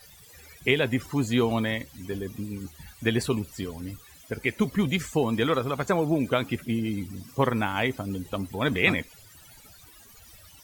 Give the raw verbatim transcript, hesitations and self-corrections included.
e la diffusione delle, delle soluzioni. Perché tu più diffondi, allora se la facciamo ovunque, anche i fornai fanno il tampone, bene,